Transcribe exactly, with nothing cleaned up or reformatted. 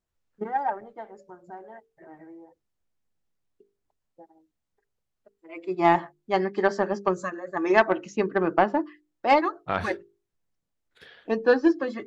Era la única responsable de perder vida. Que ya, ya no quiero ser responsable de esa amiga porque siempre me pasa, pero Ay. bueno. Entonces, pues yo,